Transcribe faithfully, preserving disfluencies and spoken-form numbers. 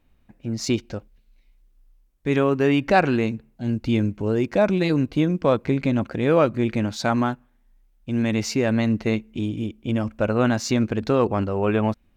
insisto. Pero dedicarle un tiempo, dedicarle un tiempo a aquel que nos creó, a aquel que nos ama inmerecidamente y, y, y nos perdona siempre todo cuando volvemos